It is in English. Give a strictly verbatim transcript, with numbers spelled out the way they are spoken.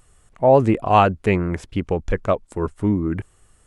all the odd things people pick up for food.